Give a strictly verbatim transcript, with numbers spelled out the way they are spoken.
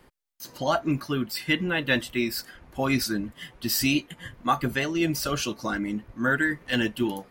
Its plot includes hidden identities, poison, deceit, Machiavellian social climbing, murder, and a duel.